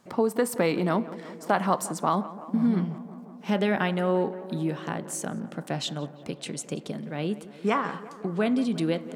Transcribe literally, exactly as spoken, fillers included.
pose this way, you know, so that helps as well. Mm-hmm. Heather, I know you had some professional pictures taken, right? Yeah. When did you do it?